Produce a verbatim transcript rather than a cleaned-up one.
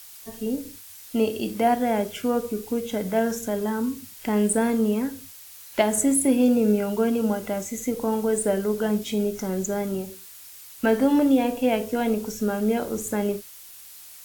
ni idara ya Chuo Kikuu cha Dar es Salaam, Tanzania. Taasisi hii ni miongoni mwa taasisi kongwe za lugha nchini Tanzania. Madhumuni yake yakiwa ni kusimamia usanifu